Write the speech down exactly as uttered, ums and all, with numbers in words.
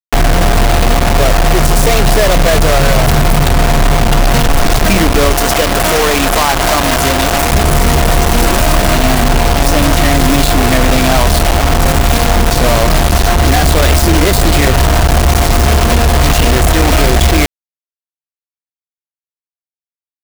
But it's the same setup as our uh, Peterbilt. It's got the four eighty-five Cummins in it. And same transmission and everything else. So, and that's what I see. This is your, this is your fuel gauge here.